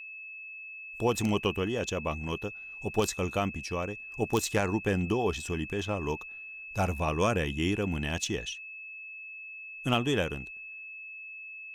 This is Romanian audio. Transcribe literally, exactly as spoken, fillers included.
Poți mototoli acea bancnotă, o poți călca în picioare, o poți chiar rupe în două și să o lipești la loc, dar valoarea ei rămâne aceeași. În al doilea rând,